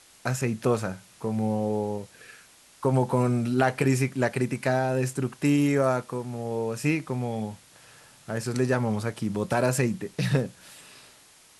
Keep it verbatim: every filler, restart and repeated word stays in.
aceitosa, como, como con la crisis, la crítica destructiva, como, sí, como a eso le llamamos aquí, botar aceite.